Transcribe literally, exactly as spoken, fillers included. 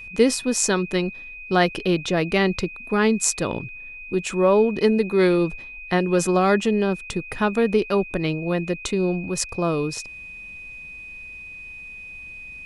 This was something like a gigantic grindstone, which rolled in the groove and was large enough to cover the opening when the tomb was closed.